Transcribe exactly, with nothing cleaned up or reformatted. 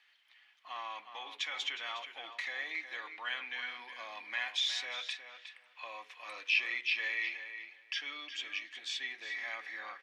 Uh, both tested out okay. They're a brand new uh, match set of uh, J J tubes. As you can see, they have here